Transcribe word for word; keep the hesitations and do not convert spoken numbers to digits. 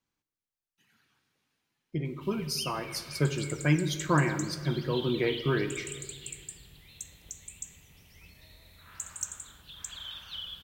It includes sites such as the famous trams and the Golden Gate Bridge.